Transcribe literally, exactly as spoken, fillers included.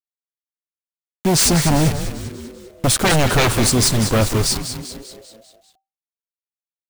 Secondly, obscuring your coffee is listening breathless.